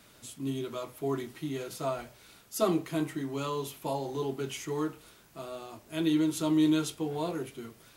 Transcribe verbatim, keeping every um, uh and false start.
Need about forty P S I. Some country wells fall a little bit short, uh, and even some municipal waters do.